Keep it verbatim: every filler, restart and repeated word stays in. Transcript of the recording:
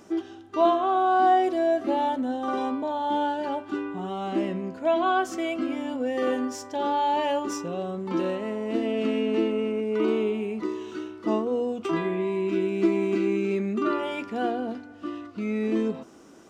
wider than a mile. I'm crossing you in style someday. Oh, dream maker, you